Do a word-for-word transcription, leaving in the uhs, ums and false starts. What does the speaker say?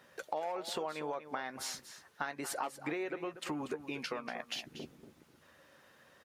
all Sony Walkmans and is upgradable through the internet.